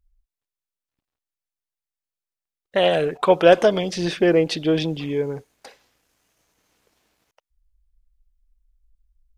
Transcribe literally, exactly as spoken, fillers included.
É completamente diferente de hoje em dia, né?